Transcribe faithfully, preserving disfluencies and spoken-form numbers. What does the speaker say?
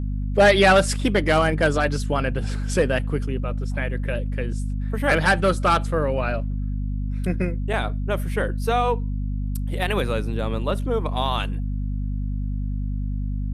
But yeah, let's keep it going because I just wanted to say that quickly about the Snyder Cut because sure. I've had those thoughts for a while. Yeah, no, for sure. So anyways, ladies and gentlemen, let's move on.